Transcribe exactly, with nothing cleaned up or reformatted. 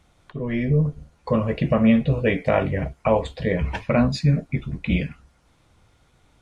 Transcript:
Construido con los equipamientos de Italia, Austria, Francia y Turquía.